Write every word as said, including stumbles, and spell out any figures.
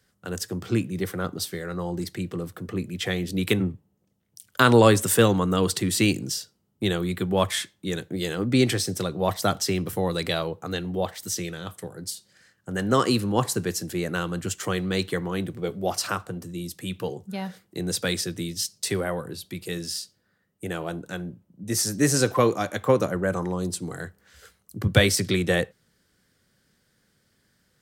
and it's a completely different atmosphere, and all these people have completely changed. And you can analyze the film on those two scenes. You know, you could watch, you know, you know, it'd be interesting to like watch that scene before they go and then watch the scene afterwards, and then not even watch the bits in Vietnam and just try and make your mind up about what's happened to these people yeah. in the space of these two hours. Because, you know, and, and this is, this is a quote, a quote that I read online somewhere, but basically that